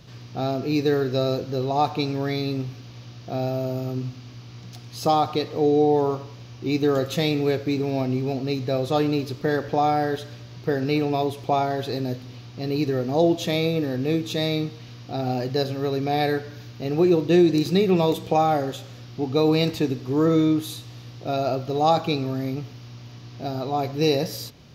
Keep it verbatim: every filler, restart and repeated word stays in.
um, either the, the locking ring um, socket or either a chain whip, either one. You won't need those. All you need is a pair of pliers, a pair of needle nose pliers, and, a, and either an old chain or a new chain. Uh, it doesn't really matter. And what you'll do, these needle nose pliers will go into the grooves uh, of the locking ring uh, like this.